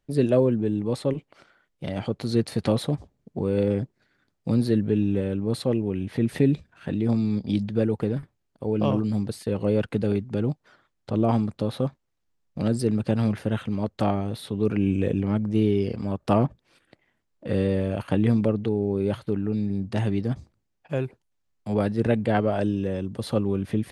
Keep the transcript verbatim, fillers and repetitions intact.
انزل الاول بالبصل، يعني احط زيت في طاسة و... وانزل بالبصل والفلفل، خليهم يدبلوا كده. اول ما اه. لونهم بس يغير كده ويدبلوا، طلعهم من الطاسة، ونزل مكانهم الفراخ المقطع، الصدور ال- اللي معاك دي مقطعة. آه، خليهم برضو ياخدوا اللون الذهبي ده. حلو. وبعدين رجع بقى ال- البصل والفلفل